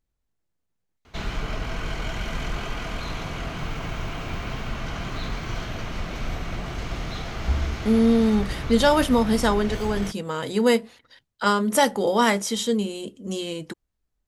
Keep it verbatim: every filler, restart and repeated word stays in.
嗯，你知道为什么我很想问这个问题吗？因为，嗯，在国外，其实你你